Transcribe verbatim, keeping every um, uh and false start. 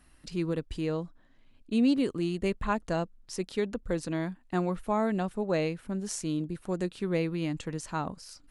he would appeal. Immediately they packed up, secured the prisoner, and were far enough away from the scene before the curé re-entered his house.